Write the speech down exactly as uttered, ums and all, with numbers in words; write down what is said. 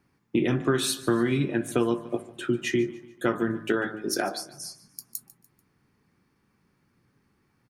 The Empress Marie and Philip of Toucy governed during his absence.